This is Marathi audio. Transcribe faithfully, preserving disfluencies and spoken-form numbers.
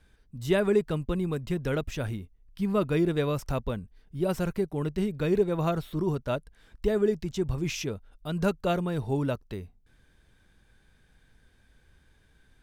ज्यावेळी कंपनीमध्ये दडपशाही किंवा गैरव्यवस्थापन यासारखे कोणतेही गैरव्यवहार सुरू होतात, त्यावेळी तिचे भविष्य अंधःकारमय होऊ लागते.